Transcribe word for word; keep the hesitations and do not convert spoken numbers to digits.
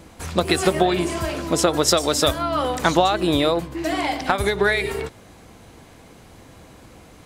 Look, it's the boy. What's up, what's up, what's up? I'm vlogging, yo. Have a good break.